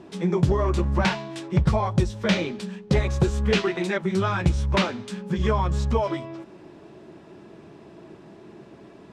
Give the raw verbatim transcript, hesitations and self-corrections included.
In the world of rap, he carved his fame. Gangsta spirit in every line he spun. The Yarn story.